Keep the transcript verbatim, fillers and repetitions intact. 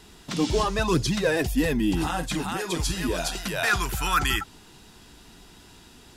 Com a Melodia F M. Rádio, Rádio Melodia. Melodia. Pelo fone